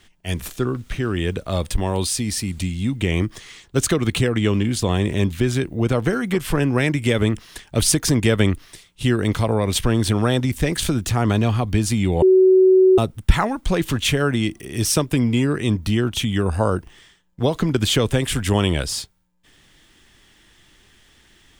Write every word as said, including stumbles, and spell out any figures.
and third period of tomorrow's C C D U game. Let's go to the K R D O Newsline and visit with our very good friend Randy Geving of Six and Geving here in Colorado Springs. And Randy, thanks for the time. I know how busy you are. Uh, Power Play for Charity is something near and dear to your heart. Welcome to the show. Thanks for joining us.